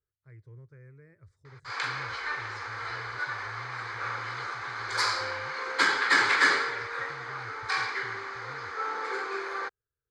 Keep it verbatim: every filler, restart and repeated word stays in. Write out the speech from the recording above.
העיתונות האלה הפכו לחסונות.